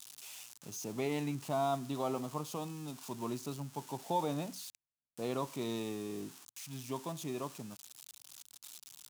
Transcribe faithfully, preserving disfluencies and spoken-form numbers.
Este Bellingham, digo, a lo mejor son futbolistas un poco jóvenes, pero que pues, yo considero que nos